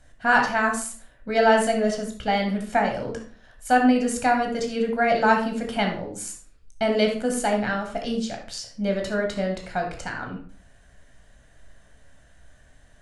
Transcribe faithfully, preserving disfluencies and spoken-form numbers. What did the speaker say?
Harthouse, realising that his plan had failed, suddenly discovered that he had a great liking for camels, and left the same hour for Egypt, never to return to Coketown.